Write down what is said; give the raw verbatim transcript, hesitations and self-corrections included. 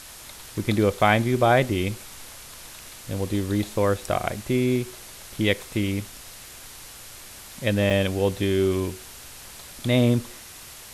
we can do a find view by I D, and we'll do resource.id, txt, and then we'll do name,